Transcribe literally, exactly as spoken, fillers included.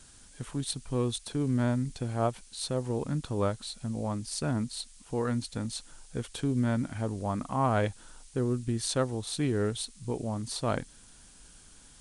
If we suppose two men to have several intellects and one sense, for instance, if two men had one eye, there would be several seers, but one sight.